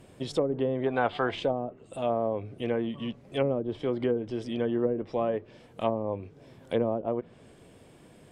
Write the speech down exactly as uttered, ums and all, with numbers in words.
You start the game getting that first shot, um, you know, you, you, I don't know, it just feels good. It's just, you know, you're ready to play. Um, you know, I, I would.